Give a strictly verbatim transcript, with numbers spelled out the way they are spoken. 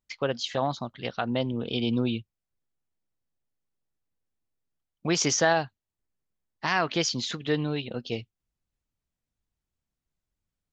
C'est quoi la différence entre les ramen ou- et les nouilles? Oui, c'est ça. Ah, ok, c'est une soupe de nouilles. Ok.